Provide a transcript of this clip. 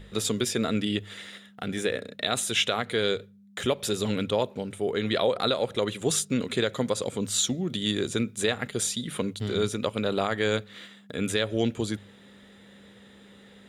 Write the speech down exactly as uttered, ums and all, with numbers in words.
Das ist so ein bisschen an die, an diese erste starke Klopp-Saison in Dortmund, wo irgendwie auch, alle auch, glaube ich, wussten, okay, da kommt was auf uns zu. Die sind sehr aggressiv und mhm. äh, sind auch in der Lage, in sehr hohen Positionen